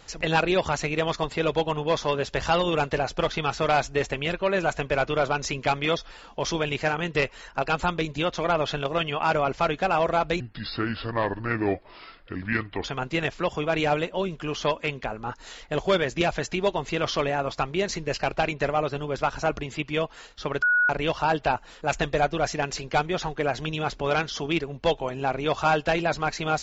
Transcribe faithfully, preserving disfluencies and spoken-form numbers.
En La Rioja seguiremos con cielo poco nuboso o despejado durante las próximas horas de este miércoles. Las temperaturas van sin cambios o suben ligeramente. Alcanzan veintiocho grados en Logroño, Haro, Alfaro y Calahorra. veintiséis en Arnedo. El viento se mantiene flojo y variable o incluso en calma. El jueves, día festivo con cielos soleados también, sin descartar intervalos de nubes bajas al principio, sobre todo en La Rioja Alta. Las temperaturas irán sin cambios, aunque las mínimas podrán subir un poco en La Rioja Alta y las máximas